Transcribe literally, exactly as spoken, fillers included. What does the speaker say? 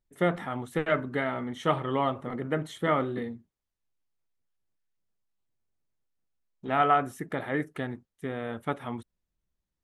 فاتحة مسابقة من شهر لورا، انت ما قدمتش فيها ولا ايه؟ لا لا، دي السكة الحديد كانت آه، فاتحة